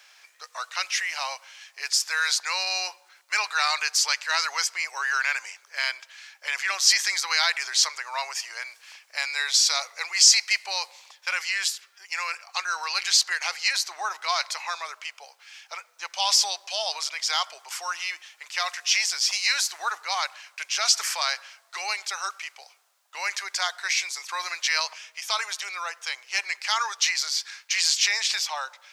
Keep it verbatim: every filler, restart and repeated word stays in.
our country, how it's there is no middle ground. It's like you're either with me or you're an enemy. And and if you don't see things the way I do, there's something wrong with you. And and there's uh, and we see people that have used, you know, under a religious spirit, have used the word of God to harm other people. And the Apostle Paul was an example. Before he encountered Jesus, he used the word of God to justify going to hurt people, going to attack Christians and throw them in jail. He thought he was doing the right thing. He had an encounter with Jesus. Jesus changed his heart,